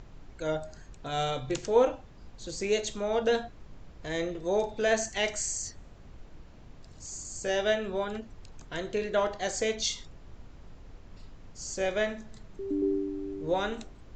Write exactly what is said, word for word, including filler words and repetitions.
uh, uh, before. So chmod and O plus X seven one until dot sh seven one